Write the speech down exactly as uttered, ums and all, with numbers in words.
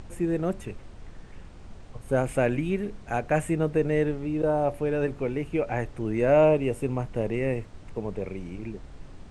así de noche. O sea, salir a casi no tener vida fuera del colegio, a estudiar y hacer más tareas es como terrible.